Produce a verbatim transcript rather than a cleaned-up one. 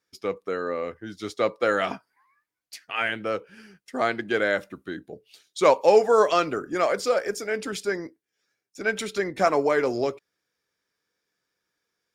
just up there. Uh, he's just up there uh, trying to trying to get after people. So over or under, you know, it's a it's an interesting it's an interesting kind of way to look